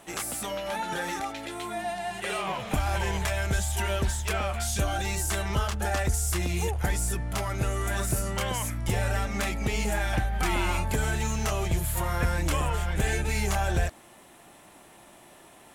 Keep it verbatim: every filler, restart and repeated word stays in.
It's all day. Yo, riding down the strip, shorties in my backseat, ice upon the wrist. Yeah, that make me happy. Girl, you know you fine, yeah. Baby, holla.